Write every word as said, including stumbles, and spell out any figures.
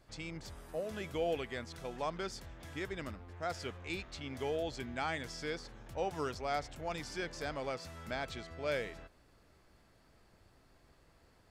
Team's only goal against Columbus, giving him an impressive eighteen goals and nine assists over his last twenty-six M L S matches played.